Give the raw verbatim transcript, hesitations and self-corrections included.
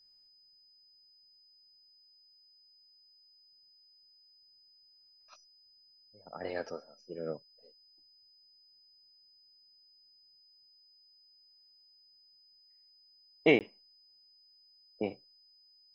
いや、ありがとうございます。いろいろ。ええ、ええ。